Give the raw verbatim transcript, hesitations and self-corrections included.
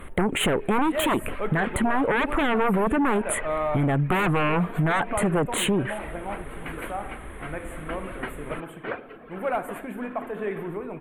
Don't show any cheek, okay. Not to my old pal over the night, uh, and above all, not to the chief. Vraiment utiliser ça un maximum, c'est vraiment super. Donc voilà, c'est ce que je voulais partager avec vous aujourd'hui.